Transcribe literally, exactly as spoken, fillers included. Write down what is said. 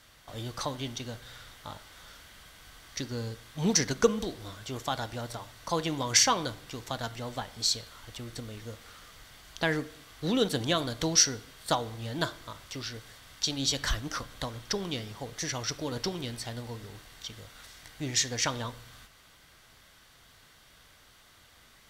啊，也就靠近这个啊这个拇指的根部啊，就是发达比较早；靠近往上呢，就发达比较晚一些啊，就是这么一个。但是无论怎么样呢，都是早年呢啊，就是经历一些坎坷，到了中年以后，至少是过了中年才能够有这个运势的上扬。